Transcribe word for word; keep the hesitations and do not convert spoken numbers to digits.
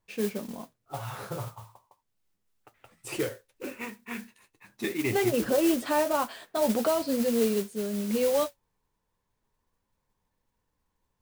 是什么？这个就一点。那你可以猜吧？那我不告诉你最后一个字，你可以问。